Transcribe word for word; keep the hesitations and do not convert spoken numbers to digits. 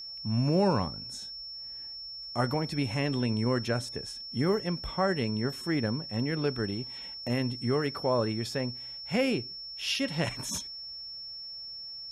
morons are going to be handling your justice. You're imparting your freedom and your liberty and your equality. You're saying, hey, shitheads,